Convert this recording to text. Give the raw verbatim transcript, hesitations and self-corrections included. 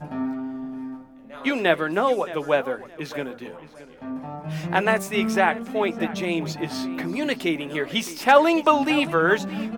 You never know what the weather is going to do. And that's the exact point that James is communicating here. He's telling believers